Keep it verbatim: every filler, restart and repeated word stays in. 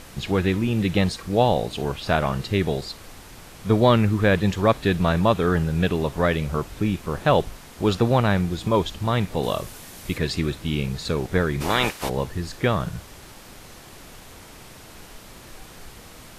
is where they leaned against walls or sat on tables. The one who had interrupted my mother in the middle of writing her plea for help was the one I was most mindful of, because he was being so very mindful of his gun.